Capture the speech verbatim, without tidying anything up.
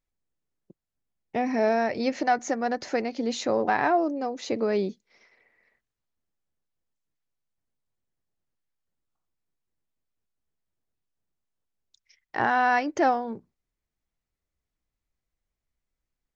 Aham. E o final de semana tu foi naquele show lá ou não chegou aí? Ah, então.